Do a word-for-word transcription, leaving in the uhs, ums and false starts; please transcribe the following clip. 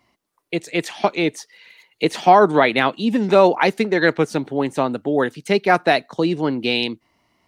it's it's it's it's hard right now. Even though I think they're going to put some points on the board. If you take out that Cleveland game,